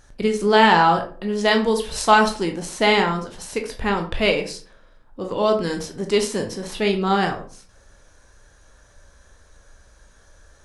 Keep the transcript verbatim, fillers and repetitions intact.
It is loud and resembles precisely the sounds of a six-pound piece of ordnance at the distance of three miles.